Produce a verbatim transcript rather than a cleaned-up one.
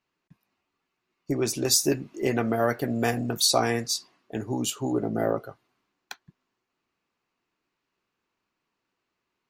He was listed in American Men of Science and Who's Who in America.